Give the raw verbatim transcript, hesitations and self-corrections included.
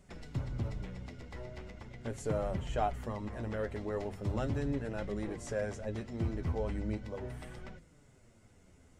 That's a shot from An American Werewolf in London, and I believe it says, "I didn't mean to call you Meatloaf."